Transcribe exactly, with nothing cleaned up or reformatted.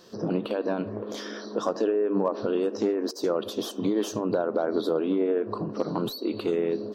دانی کردن به خاطر موفقیت بسیار چشمگیرشون در برگزاری کنفرانسی که